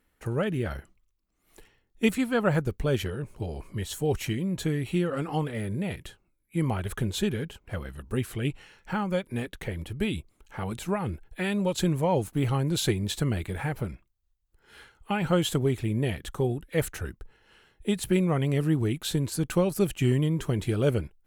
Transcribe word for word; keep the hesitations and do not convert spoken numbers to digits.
for radio. If you've ever had the pleasure, or misfortune, to hear an on-air net, you might have considered, however briefly, how that net came to be, how it's run, and what's involved behind the scenes to make it happen. I host a weekly net called F Troop. It's been running every week since the twelfth of June in twenty eleven,